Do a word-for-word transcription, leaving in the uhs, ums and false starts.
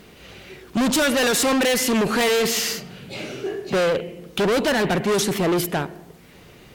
Muchos de los hombres y mujeres de, que votan al Partido Socialista